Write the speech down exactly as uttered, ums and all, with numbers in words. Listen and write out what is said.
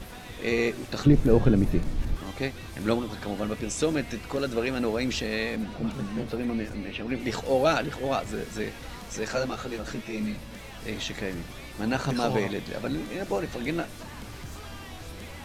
הוא תחליף לאוכל אמיתי. אוקיי? הם לא אומרים לך כמובן בפרסומת את כל הדברים הנוראים שמותרים שאומרים לכאורה, לכאורה, זה אחד המאכלים הכי טעימים שקיימים. מנה חמה וילד, אבל בואו נפרגן לה.